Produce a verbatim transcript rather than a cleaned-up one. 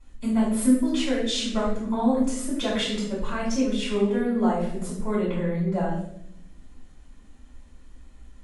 In that simple church she brought them all into subjection to the piety which ruled her in life and supported her in death.